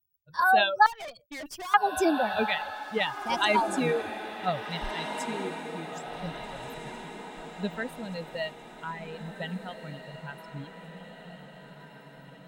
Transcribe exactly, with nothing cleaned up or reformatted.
Oh, so, love it. Your travel Tinder. Okay, yeah. That's I have awesome. two. Oh, man, I have two huge Tinder stories. The first one is that I have been in California for the past week.